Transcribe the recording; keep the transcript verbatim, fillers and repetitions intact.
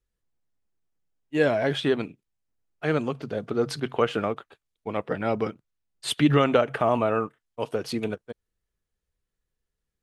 Yeah, I actually haven't I haven't looked at that, but that's a good question. I'll look one up right now. But speedrun dot com, I don't know if that's even a thing.